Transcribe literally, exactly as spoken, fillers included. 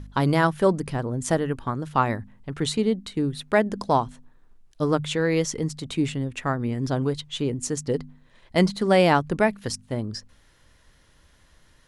I now filled the kettle and set it upon the fire, and proceeded to spread the cloth, a luxurious institution of Charmian's on which she insisted, and to lay out the breakfast things.